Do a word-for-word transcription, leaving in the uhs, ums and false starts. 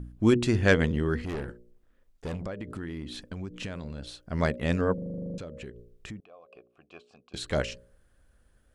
Would to heaven you were here. Then by degrees and with gentleness I might enter a subject too delicate for distant discussion.